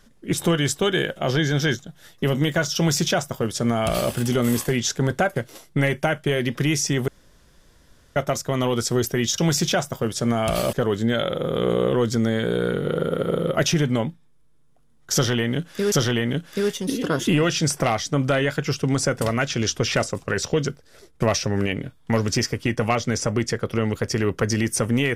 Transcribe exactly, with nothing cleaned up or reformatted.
история истории, а жизнь жизнью. И вот мне кажется, что мы сейчас находимся на определенном историческом этапе, на этапе репрессий татарского народа своего исторического. Мы сейчас находимся на родине, родины очередном, к сожалению, и к сожалению. И очень страшно. И, и очень страшно. Да, я хочу, чтобы мы с этого начали, что сейчас вот происходит, по вашему мнению. Может быть, есть какие-то важные события, которыми вы хотели бы поделиться вне